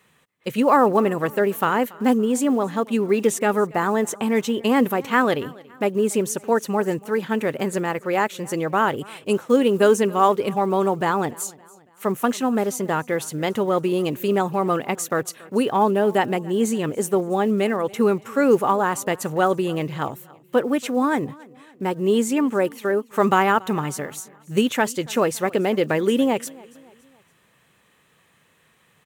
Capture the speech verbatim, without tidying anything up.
If you are a woman over thirty-five, magnesium will help you rediscover balance, energy, and vitality. Magnesium supports more than three hundred enzymatic reactions in your body, including those involved in hormonal balance. From functional medicine doctors to mental well-being and female hormone experts, we all know that magnesium is the one mineral to improve all aspects of well-being and health. But which one? Magnesium Breakthrough from Bioptimizers, the trusted choice recommended by leading experts.